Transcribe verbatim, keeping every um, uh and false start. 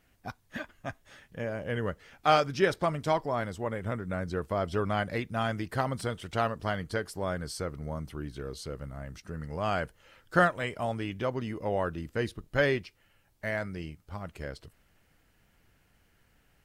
Yeah, anyway, uh, the G S Plumbing Talk line is one eight hundred nine oh five oh nine eight nine. The Common Sense Retirement Planning text line is seven one three oh seven. I am streaming live currently on the W O R D Facebook page and the podcast.